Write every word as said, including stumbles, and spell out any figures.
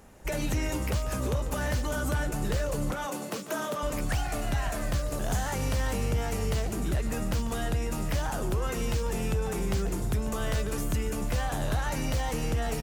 Картинка, хлопает глазами, лево-право, потолок. Ай-яй-яй-яй, ягода малинка. Ой-ой-ой-ой, ты моя грустинка. Ай-яй-яй.